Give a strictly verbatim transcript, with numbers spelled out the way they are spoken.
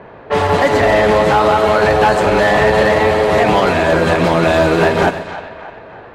Echemos abajo la estación de tren, demoler, demoler la estación.